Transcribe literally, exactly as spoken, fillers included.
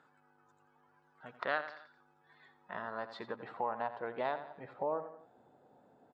like that. And let's see the before and after again. Before,